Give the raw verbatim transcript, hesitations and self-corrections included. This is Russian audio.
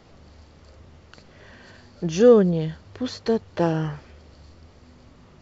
jony пустота